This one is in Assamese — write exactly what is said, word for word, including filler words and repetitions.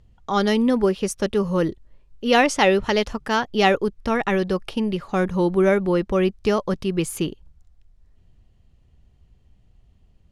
অনন্য বৈশিষ্ট্যটো হ'ল ইয়াৰ চাৰিওফালে থকা ইয়াৰ উত্তৰ আৰু দক্ষিণ দিশৰ ঢৌবোৰৰ বৈপৰীত্য অতি বেছি।